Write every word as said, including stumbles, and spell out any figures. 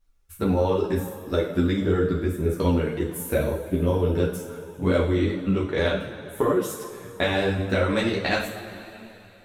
The mall is like the leader, the business owner itself, you know, and that's where we look at first. And there are many aspects